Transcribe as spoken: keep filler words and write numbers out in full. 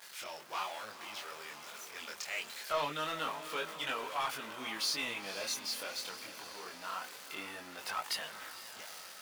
felt, wow, R and B's really in the, in the tank. Oh, no, no, no. But, you know, often who you're seeing at Essence Fest are people who are not in the top ten.